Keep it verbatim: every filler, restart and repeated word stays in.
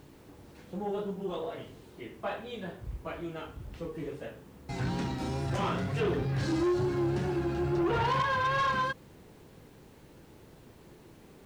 Semua orang tumpu kat awak ni. Okay, part ni lah, part you nak showcase yourself. One, two.